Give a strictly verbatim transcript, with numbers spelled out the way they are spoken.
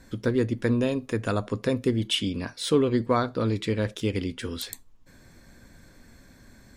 tuttavia dipendente dalla potente vicina solo riguardo alle gerarchie religiose.